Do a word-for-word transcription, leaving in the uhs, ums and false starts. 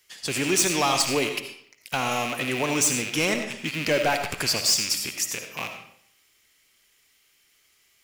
So if you listened last week um, and you want to listen again, you can go back because I've since fixed it. I